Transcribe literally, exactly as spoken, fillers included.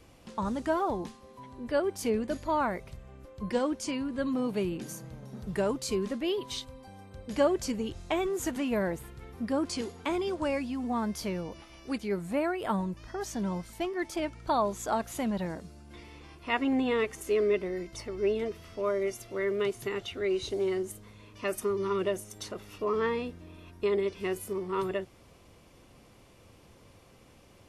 On the go. Go to the park. Go to the movies. Go to the beach. Go to the ends of the earth. Go to anywhere you want to with your very own personal fingertip pulse oximeter. Having the oximeter to reinforce where my saturation is has allowed us to fly, and it has allowed us